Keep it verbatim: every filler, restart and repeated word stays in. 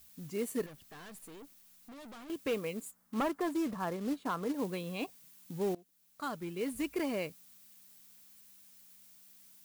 جس رفتار سے موبائل پیمنٹس مرکزی دھارے میں شامل ہو گئی ہیں وہ قابل ذکر ہے۔